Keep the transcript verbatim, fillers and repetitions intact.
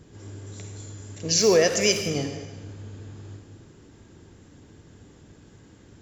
джой ответь мне